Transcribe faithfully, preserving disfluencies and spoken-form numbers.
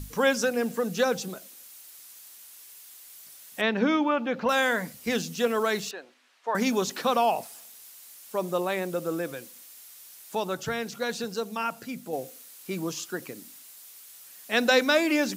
prison and from judgment. And who will declare his generation? For he was cut off from the land of the living. For the transgressions of my people he was stricken. And they made his